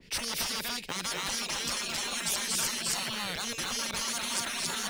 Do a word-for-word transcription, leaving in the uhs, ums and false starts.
Traffic.